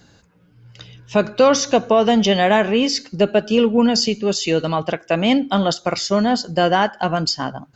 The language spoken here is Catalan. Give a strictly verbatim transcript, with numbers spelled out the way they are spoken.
Factors que poden generar risc de patir alguna situació de maltractament en les persones d'edat avançada.